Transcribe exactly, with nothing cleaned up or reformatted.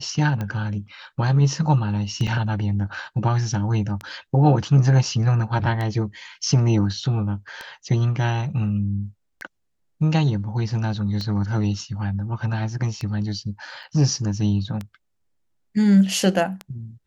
西亚的咖喱，我还没吃过马来西亚那边的，我不知道是啥味道。不过我听你这个形容的话，大概就心里有数了，就应该嗯，应该也不会是那种就是我特别喜欢的，我可能还是更喜欢就是日式的这一种。嗯，是的。嗯。